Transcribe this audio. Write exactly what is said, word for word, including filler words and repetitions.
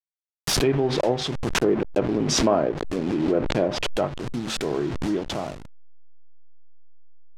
Stables also portrayed Evelyn Smythe in the webcast Doctor Who story Real Time.